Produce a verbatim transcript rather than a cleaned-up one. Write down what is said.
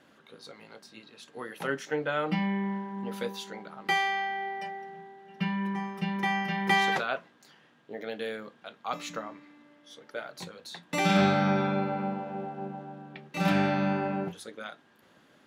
because I mean it's the easiest. Or your third string down, and your fifth string down. Just like that. You're gonna do an up strum, just like that. So it's just like that.